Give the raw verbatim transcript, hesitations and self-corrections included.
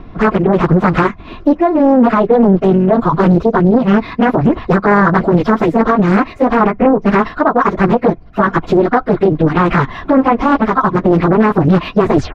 ภาพกันด้วยค่ะคุณผู้ฟังคะอีกเรื่องนึงนะคะอีกเรื่องนึงเป็นเรื่องของกรณีที่ตอนนี้นะหน้าฝนแล้วก็บางคนเนี่ยชอบใส่เสื้อผ้าหนาเสื้อผ้ารัดรูปนะคะเขาบอกว่าอาจจะทำให้เกิดความอับชื้นแล้วก็เกิดกลิ่นตัวได้ค่ะกรมการแพทย์นะคะก็ออกมาเตือนค่ะว่าหน้าฝนเนี่ยอย่าใส่